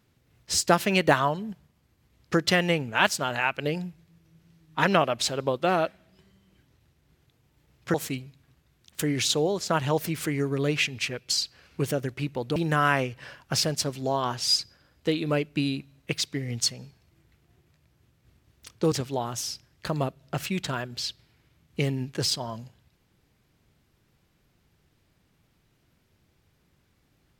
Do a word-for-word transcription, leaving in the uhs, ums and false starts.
stuffing it down, pretending that's not happening. I'm not upset about that. Healthy for your soul. It's not healthy for your relationships with other people. Don't deny a sense of loss that you might be experiencing. Those of loss come up a few times in the song.